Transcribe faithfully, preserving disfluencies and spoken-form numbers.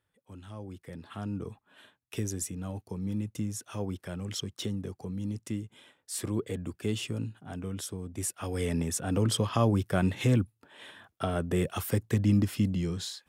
on how we can handle cases in our communities, how we can also change the community through education and also this awareness, and also how we can help uh, the affected individuals